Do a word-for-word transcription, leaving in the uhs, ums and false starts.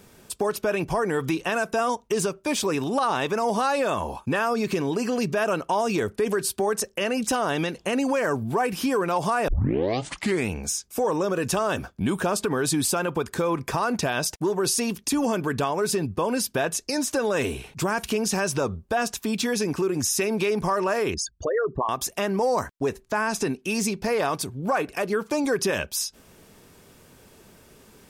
Sports betting partner of the N F L is officially live in Ohio. Now you can legally bet on all your favorite sports anytime and anywhere right here in Ohio. DraftKings. For a limited time, new customers who sign up with code CONTEST will receive two hundred dollars in bonus bets instantly. DraftKings has the best features, including same-game parlays, player props, and more, with fast and easy payouts right at your fingertips.